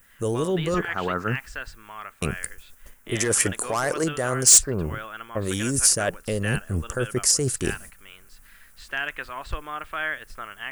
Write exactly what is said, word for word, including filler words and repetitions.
The well, little boat, however, it drifted quietly down the stream, and the youth sat in it in perfect safety. Static is also a modifier. It's not an